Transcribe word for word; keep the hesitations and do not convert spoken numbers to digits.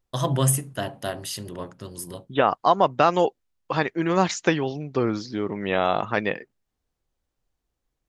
Daha basit dertlermiş şimdi baktığımızda. Ya ama ben o hani üniversite yolunu da özlüyorum ya. Hani